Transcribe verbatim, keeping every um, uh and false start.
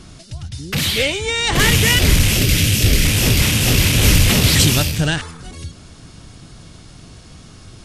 幻影配線。決まったな。